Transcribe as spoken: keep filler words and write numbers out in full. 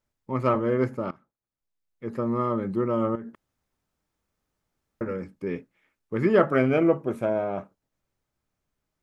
Vamos a ver esta, esta nueva aventura, a ver, pero este, pues sí, aprenderlo pues a